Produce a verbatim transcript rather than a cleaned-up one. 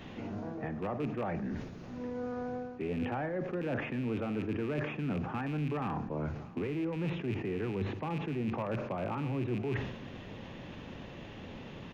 and Robert Dryden. The entire production was under the direction of Hyman Brown. Radio Mystery Theater was sponsored in part by Anheuser-Busch.